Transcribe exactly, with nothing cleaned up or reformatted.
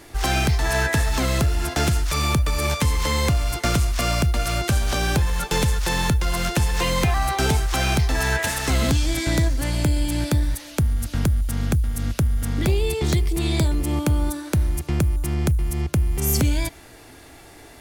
ближе к небу.